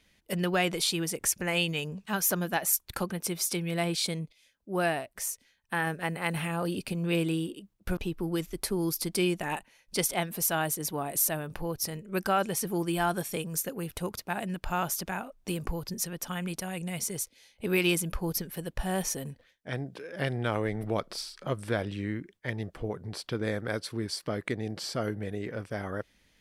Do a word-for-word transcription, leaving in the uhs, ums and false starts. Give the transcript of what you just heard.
and the way that she was explaining how some of that cognitive stimulation works, um, and, and how you can really put people with the tools to do that, just emphasises why it's so important, regardless of all the other things that we've talked about in the past about the importance of a timely diagnosis. It really is important for the person. And and knowing what's of value and importance to them, as we've spoken in so many of our